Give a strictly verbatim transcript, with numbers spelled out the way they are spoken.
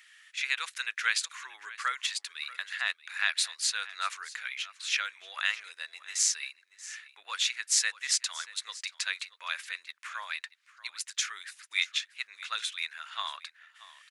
She had often addressed cruel reproaches to me and had, perhaps on certain other occasions, shown more anger than in this scene. But what she had said this time was not dictated by offended pride. It was the truth which, hidden closely in her heart,